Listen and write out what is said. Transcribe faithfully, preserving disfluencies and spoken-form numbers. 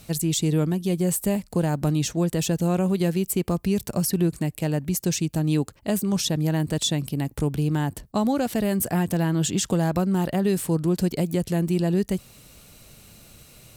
érzéséről megjegyezte, korábban is volt eset arra, hogy a vé cé papírt a szülőknek kellett biztosítaniuk, ez most sem jelentett senkinek problémát. A Móra Ferenc általános iskolában már előfordult, hogy egyetlen délelőtt egy